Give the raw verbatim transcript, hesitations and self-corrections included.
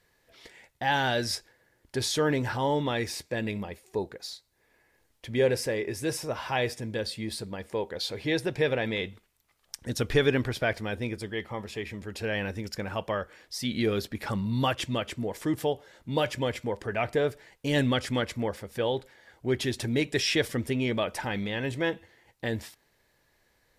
as discerning how am I spending my focus. To be able to say, is this the highest and best use of my focus? So here's the pivot I made. It's a pivot in perspective. I think it's a great conversation for today. And I think it's going to help our C E Os become much, much more fruitful, much, much more productive, and much, much more fulfilled, which is to make the shift from thinking about time management and